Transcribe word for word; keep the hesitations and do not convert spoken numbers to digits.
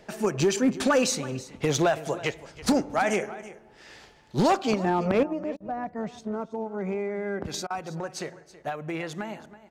foot, just replacing his left foot, just boom, right here. Looking now, maybe this backer snuck over here, decide to blitz here. That would be his man.